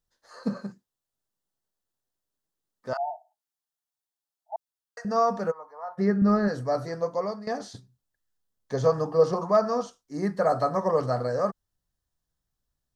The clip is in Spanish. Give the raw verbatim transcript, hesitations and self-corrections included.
Claro, no, pero lo que va haciendo es, va haciendo colonias, que son núcleos urbanos, y tratando con los de alrededor.